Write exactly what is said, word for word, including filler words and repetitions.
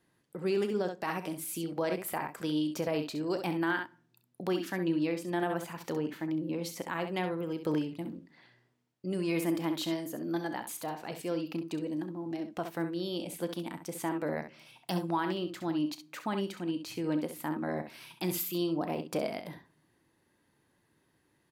really look back and see what exactly did I do and not wait for New Year's. None of us have to wait for New Year's. I've never really believed in New Year's intentions and none of that stuff. I feel you can do it in the moment. But for me, it's looking at December and wanting twenty twenty-two in December and seeing what I did.